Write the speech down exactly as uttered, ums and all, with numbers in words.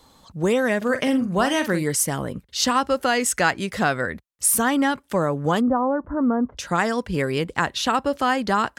Wherever and whatever you're selling, Shopify's got you covered. Sign up for a one dollar per month trial period at shopify dot